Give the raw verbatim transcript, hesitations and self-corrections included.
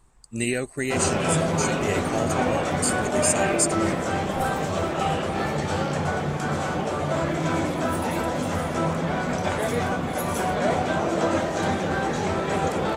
Neo-creationism should be a call to arms for the science community.